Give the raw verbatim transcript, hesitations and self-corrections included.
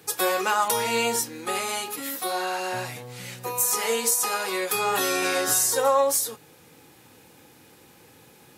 Spread my wings and make me fly. The taste of your honey is so sweet.